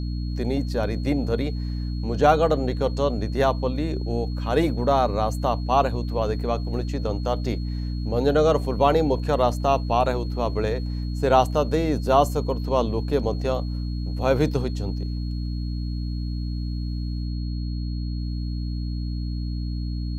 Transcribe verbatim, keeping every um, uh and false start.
तीन चार दिन धरी मुजागड़ निकट निधियापल्ली और खारीगुड़ा रास्ता पार होता देखा मिली। दंताटी मंजनगर फुलबाणी मुख्य रास्ता पार होता बेले से रास्ता दे जास करुवा लोके मध्य भयभीत होइछन्ति।